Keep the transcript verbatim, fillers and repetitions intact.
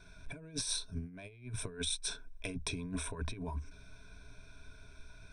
Paris, May first, eighteen forty-one.